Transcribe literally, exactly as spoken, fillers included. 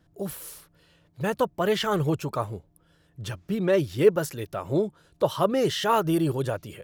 उफ़, मैं तो परेशान हो चुका हूँ! जब भी मैं ये बस लेता हूँ तो हमेशा देरी हो जाती है।